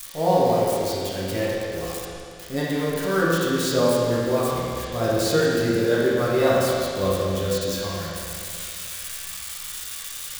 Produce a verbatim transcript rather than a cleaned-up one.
All life is a gigantic bluff, and you encouraged yourself in your bluffing by the certainty that everybody else was bluffing just as hard.